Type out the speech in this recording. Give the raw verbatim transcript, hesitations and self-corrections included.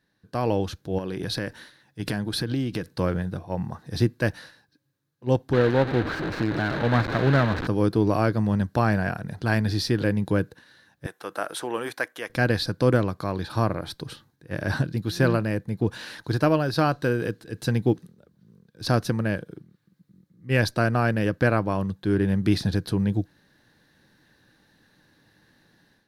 talouspuoli ja se ikään kuin se liiketoimintahomma. Ja sitten loppujen lopuksi siitä omasta unelmasta voi tulla aikamoinen painajainen. Lähinnä siis silleen, niin kuin, että, että tota, sulla on yhtäkkiä kädessä todella kallis harrastus. Ja, niin kuin sellainen, että niin kuin, kun se tavallaan sä ajattelet, että, että sä, niin kuin, sä oot semmoinen mies tai nainen ja perävaunutyylinen bisnes, että sun niin kuin